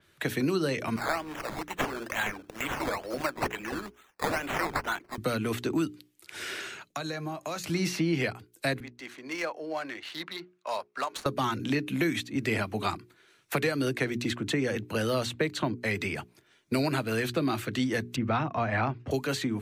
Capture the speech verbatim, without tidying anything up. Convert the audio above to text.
kan finde ud af, om er en vigtig aroma, der kan lyde, eller en fugtgang, vi bør lufte ud. Og lad mig også lige sige her, at vi definerer ordene hippie og blomsterbarn lidt løst i det her program. For dermed kan vi diskutere et bredere spektrum af idéer. Nogen har været efter mig, fordi at de var og er progressive